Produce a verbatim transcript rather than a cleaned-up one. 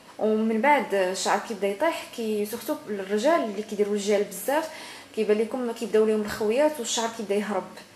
ومن بعد الشعر كيبدا يطيح كي سورتو الرجال اللي كيديروا الجل بزاف كيبان لكم كيبداو لهم الخويات والشعر كيبدا يهرب